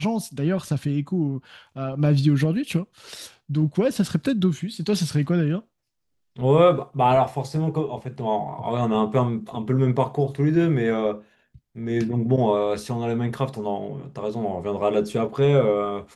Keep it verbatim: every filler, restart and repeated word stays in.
D'ailleurs, ça fait écho à ma vie aujourd'hui, tu vois. Donc ouais, ça serait peut-être Dofus. Et toi, ça serait quoi d'ailleurs? Ouais, bah, bah alors forcément, comme- en fait, on, en vrai, on a un peu, un, un peu le même parcours tous les deux, mais, euh, mais donc bon, euh, si on a le Minecraft, on en, t'as raison, on reviendra là-dessus après. euh,